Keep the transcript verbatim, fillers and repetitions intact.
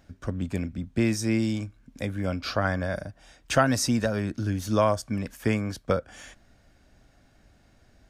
probably going to be busy. Everyone trying to trying to see those lose last minute things, but